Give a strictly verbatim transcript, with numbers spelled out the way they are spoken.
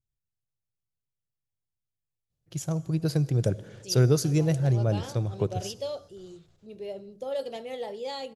Quizás un poquito sentimental, sobre Sí, todo si no, tienes con, tengo animales acá o a mi mascotas. perrito y mi pe- todo lo que me amó en la vida